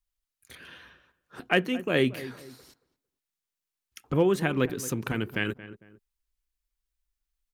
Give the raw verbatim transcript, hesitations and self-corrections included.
I think, like I've always had, like, some kind of fan